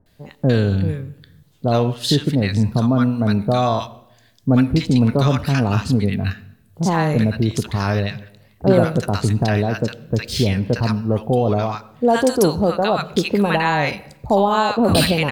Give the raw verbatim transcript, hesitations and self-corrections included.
เออแล้วชื่อฟิตเนสคอมมอนมันก็มันที่จริงมันก็ค่อนข้าง last minute นะใช่เป็นนาทีสุดท้ายเลยที่แบบจะตัดสินใจแล้วจะจะเขียนจะทำโลโก้แล้วอ่ะแล้วจู่ๆเธอก็แบบคิดขึ้นมาได้เพราะว่าเธอแบบเห็น